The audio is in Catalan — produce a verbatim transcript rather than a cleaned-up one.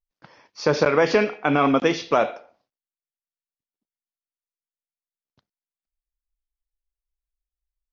Se serveixen en el mateix plat.